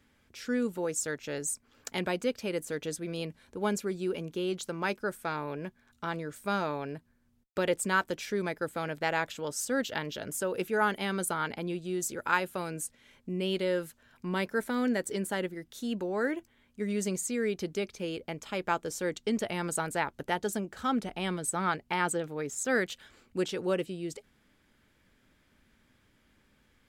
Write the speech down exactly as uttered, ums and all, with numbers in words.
true voice searches. And by dictated searches, we mean the ones where you engage the microphone on your phone, but it's not the true microphone of that actual search engine. So if you're on Amazon and you use your iPhone's native microphone that's inside of your keyboard, you're using Siri to dictate and type out the search into Amazon's app. But that doesn't come to Amazon as a voice search, which it would if you used